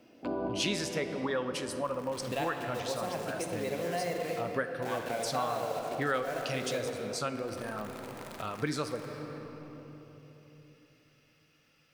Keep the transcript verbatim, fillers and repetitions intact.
Jesus Take the Wheel, which is one of the most important country songs of the last ten years. Uh, Brett co-wrote that song. He wrote Kenny Chesney's When the Sun Goes Down. Uh, but he's also like,